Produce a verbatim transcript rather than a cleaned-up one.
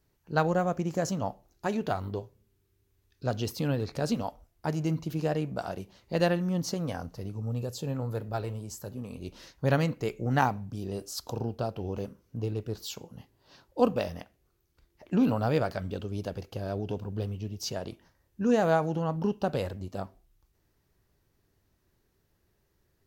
lavorava per i casinò aiutando la gestione del casinò ad identificare i bari ed era il mio insegnante di comunicazione non verbale negli Stati Uniti, veramente un abile scrutatore delle persone. Orbene, lui non aveva cambiato vita perché aveva avuto problemi giudiziari, lui aveva avuto una brutta perdita.